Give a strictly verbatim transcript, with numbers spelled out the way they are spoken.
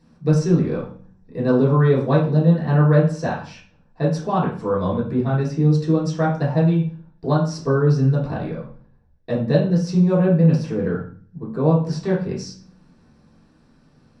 Basilio, in a livery of white linen and a red sash, had squatted for a moment behind his heels to unstrap the heavy, blunt spurs in the patio, and then the Signor Administrator would go up the staircase.